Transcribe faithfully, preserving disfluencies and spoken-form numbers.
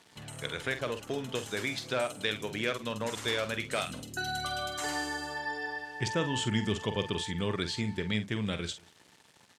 que refleja los puntos de vista del gobierno norteamericano. Estados Unidos copatrocinó recientemente una resolución